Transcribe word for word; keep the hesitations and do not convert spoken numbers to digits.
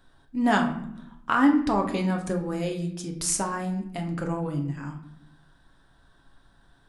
No, I'm talking of the way you keep sighing and growing now.